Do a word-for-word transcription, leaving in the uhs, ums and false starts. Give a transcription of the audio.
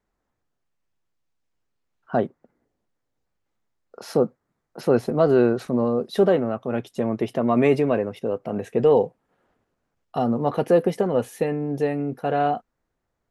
はい。そう、そうですね。まず、その、初代の中村吉右衛門って人は、まあ、明治生まれの人だったんですけど、あの、まあ、活躍したのは戦前から